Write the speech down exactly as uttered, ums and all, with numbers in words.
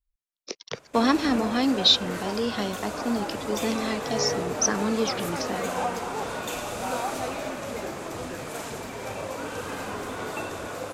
با هم هماهنگ بشیم، ولی حقیقت اینه که توی ذهن هر کسی زمان یه جوری می‌گذره.